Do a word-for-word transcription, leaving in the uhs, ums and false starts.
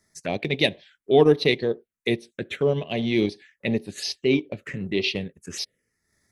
stuck. And again, order taker, it's a term I use, and it's a state of condition. It's a